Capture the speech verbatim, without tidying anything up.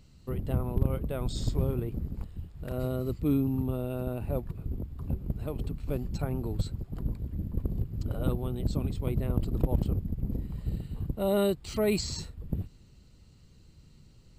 Lower it down, I'll lower it down slowly. Uh, the boom uh, help, helps to prevent tangles uh, when it's on its way down to the bottom. Uh, trace